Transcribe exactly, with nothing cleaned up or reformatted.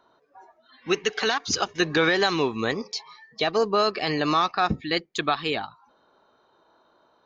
With the collapse of the guerrilla movement, Gebelberg and Lamarca fled to Bahia.